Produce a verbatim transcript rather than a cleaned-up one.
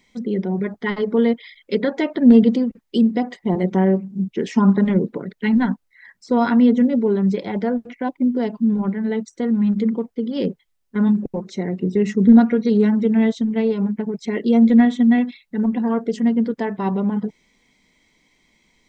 দিয়ে দাও, বাট তাই বলে এটা তো একটা নেগেটিভ ইম্প্যাক্ট ফেলে তার সন্তানের উপর, তাই না? সো আমি এজন্যই বললাম যে অ্যাডাল্টরা কিন্তু এখন মডার্ন লাইফস্টাইল মেনটেন করতে গিয়ে এমন করছে আর কি, যে শুধুমাত্র যে ইয়াং জেনারেশনরাই এমনটা হচ্ছে, আর ইয়াং জেনারেশনের এমনটা হওয়ার পেছনে কিন্তু তার বাবা মা